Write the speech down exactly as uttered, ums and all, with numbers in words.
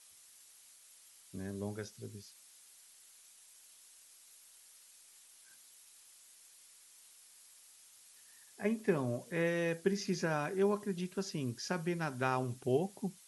né? Longas tradições. Ah, então, eh, precisa eu acredito, assim, saber nadar um pouco,